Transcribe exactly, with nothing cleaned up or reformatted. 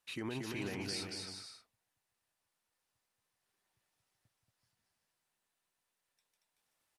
Human, Human feelings, feelings